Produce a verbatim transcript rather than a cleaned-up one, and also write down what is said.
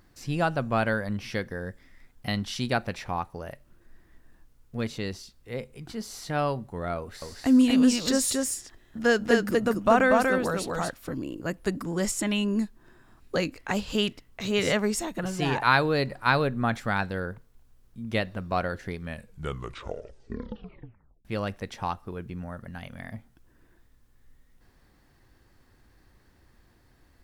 He got the butter and sugar, and she got the chocolate, which is it, it just so gross. I mean, it, I mean, was, it was just, just the the the, the, the butter is the worst, the worst part for me. Like the glistening, like I hate hate every second of See, that. See, I would I would much rather get the butter treatment than the chocolate. I feel like the chocolate would be more of a nightmare.